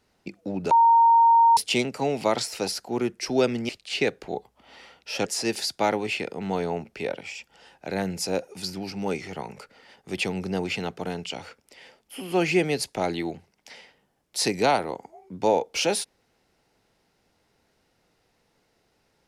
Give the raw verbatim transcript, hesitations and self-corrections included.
i uda. Przez cienką warstwę skóry czułem nie ciepło. Szercy wsparły się o moją pierś. Ręce wzdłuż moich rąk wyciągnęły się na poręczach. Cudzoziemiec palił cygaro, bo przez